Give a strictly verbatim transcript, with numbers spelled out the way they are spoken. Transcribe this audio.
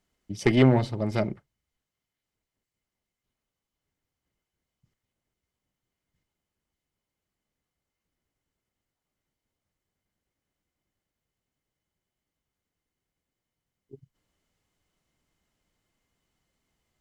y seguimos avanzando.